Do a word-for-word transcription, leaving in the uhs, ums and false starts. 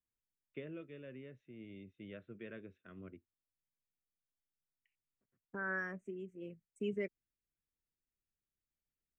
¿Qué es lo que él haría si, si ya supiera que se va a morir? Ah, sí, sí, sí sé.